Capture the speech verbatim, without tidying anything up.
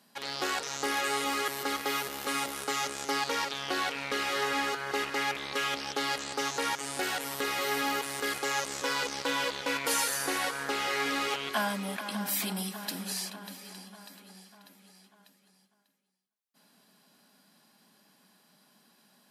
Amor infinitus.